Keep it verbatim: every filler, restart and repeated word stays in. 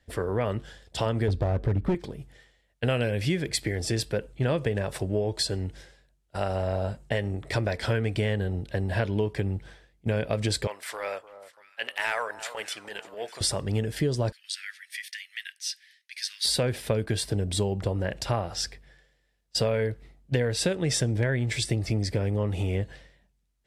for a run, time goes by pretty quickly. And I don't know if you've experienced this, but, you know, I've been out for walks and uh, and come back home again and, and had a look, and, you know, I've just gone for a an hour and twenty minute walk or something, and it feels like it was over in fifteen minutes because I was so focused and absorbed on that task. So there are certainly some very interesting things going on here.